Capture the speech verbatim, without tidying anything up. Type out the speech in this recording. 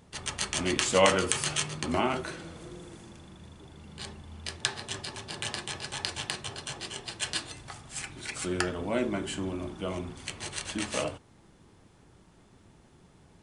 on each side of the mark. Just clear that away, make sure we're not going too far.